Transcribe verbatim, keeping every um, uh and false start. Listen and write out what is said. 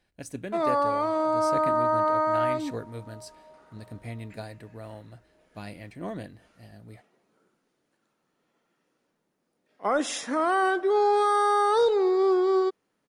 That's the Benedetto, the second movement of nine short movements from the Companion Guide to Rome by Andrew Norman. And we Ashhadu